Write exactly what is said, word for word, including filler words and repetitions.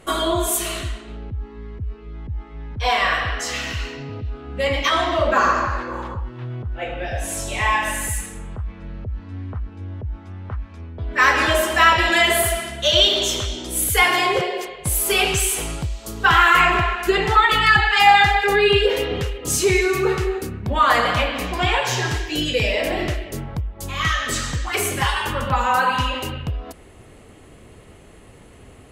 And then elbow back, like this, yes. Fabulous, fabulous. Eight, seven, six, five. Good morning out there. Three, two, one. And plant your feet in and twist that upper body.